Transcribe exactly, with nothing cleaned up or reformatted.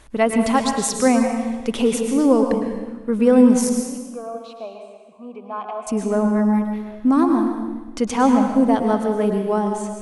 But as he touched the spring, the case flew open, revealing the sweet girlish face. It needed not Elsie's low murmured, "Mama," to tell him who that lovely lady was.